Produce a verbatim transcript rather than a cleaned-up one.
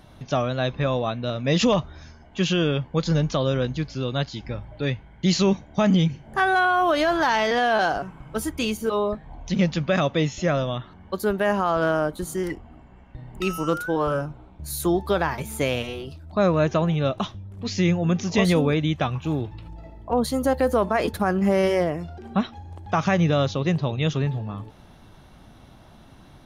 找人来陪我玩的，没错，就是我只能找的人就只有那几个。对，迪叔，欢迎。Hello， 我又来了，我是迪叔。今天准备好被吓了吗？我准备好了，就是衣服都脱了。苏格莱谁？快，我来找你了啊！不行，我们之间有围篱挡住。哦，现在该怎么办？一团黑耶！啊，打开你的手电筒，你有手电筒吗？